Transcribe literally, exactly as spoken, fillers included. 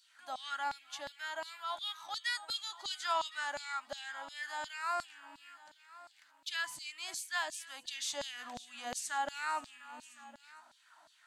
دارم که برم آقا خودت بگو کجا برم در بدرم کسی نیست دست بکشه روی سرم